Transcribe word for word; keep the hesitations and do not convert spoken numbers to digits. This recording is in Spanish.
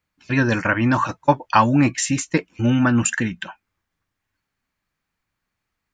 El diario del rabino Jacob aún existe en un manuscrito.